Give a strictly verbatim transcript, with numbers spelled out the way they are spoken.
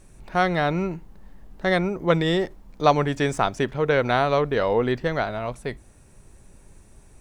ถ้างั้นถ้างั้นวันนี้เราโมทิจินสามสิบเท่าเดิมนะแล้วเดี๋ยวลิเธียมกับอนาล็อกซิก